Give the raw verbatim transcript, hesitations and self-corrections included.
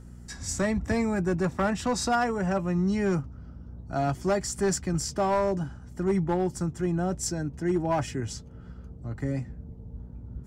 Same thing with the differential side. We have a new uh, flex disc installed, three bolts and three nuts and three washers. Okay,